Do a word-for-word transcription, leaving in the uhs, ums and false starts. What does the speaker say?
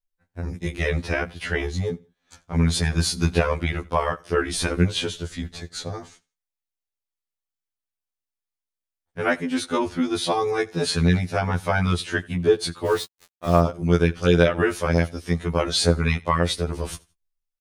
And again, tab to transient. I'm going to say this is the downbeat of bar thirty-seven. It's just a few ticks off. And I can just go through the song like this. And anytime I find those tricky bits, of course, uh, where they play that riff, I have to think about a seven eight bar instead of a